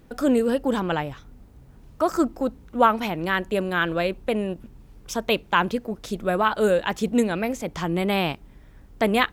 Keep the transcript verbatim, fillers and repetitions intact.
คืนนี้ให้กูทำอะไรอ่ะก็คือกูวางแผนงานเตรียมงานไว้เป็นสเต็ปตามที่กูคิดไว้ว่าเอออาทิตย์นึงอ่ะแม่งเสร็จทันแน่ๆแต่เนี้ย